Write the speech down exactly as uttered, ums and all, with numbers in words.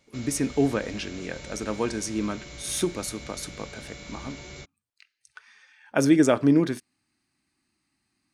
ein bisschen overengineert. Also da wollte sie jemand super, super, super perfekt machen. Also wie gesagt, Minute